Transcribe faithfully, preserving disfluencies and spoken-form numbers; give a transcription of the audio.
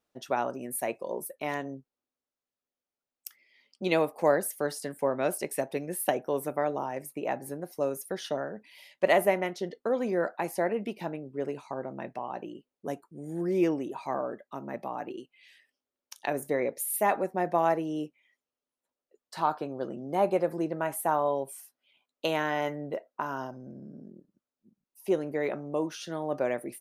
sensuality and cycles. And, you know, of course, first and foremost, accepting the cycles of our lives, the ebbs and the flows for sure. But as I mentioned earlier, I started becoming really hard on my body, like really hard on my body. I was very upset with my body, talking really negatively to myself, and um, feeling very emotional about every